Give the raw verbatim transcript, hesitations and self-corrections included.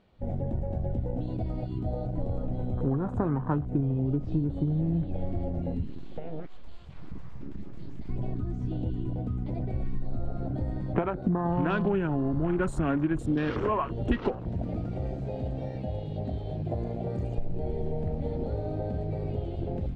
お野菜も入ってるの嬉しいですね。いただきます。名古屋を思い出す味ですね。うわわ、結構。